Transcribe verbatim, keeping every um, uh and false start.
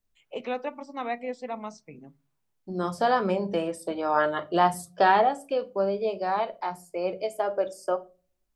y que la otra persona vea que yo soy la más fina. No solamente eso, Joana, las caras que puede llegar a ser esa persona